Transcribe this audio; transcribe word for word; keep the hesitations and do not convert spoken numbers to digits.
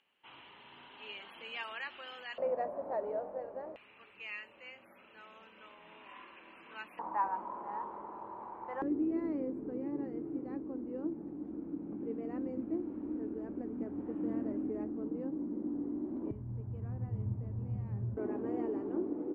Y, este, y ahora puedo darle gracias a Dios, ¿verdad? Porque antes no, no, no aceptaba, ¿verdad? Pero hoy día estoy agradecida con Dios, primeramente, les voy a platicar porque estoy agradecida con Dios. Este, quiero agradecerle al programa de Alanón,